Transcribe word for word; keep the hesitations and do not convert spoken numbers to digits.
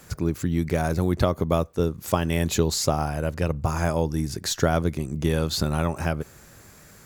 for you guys, and we talk about the financial side. I've got to buy all these extravagant gifts, and I don't have